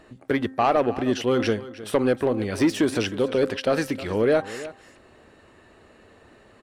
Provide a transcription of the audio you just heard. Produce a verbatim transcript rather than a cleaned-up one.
príde pár alebo príde človek, že som neplodný a zisťuje sa, že kto to je, tak štatistiky hovoria,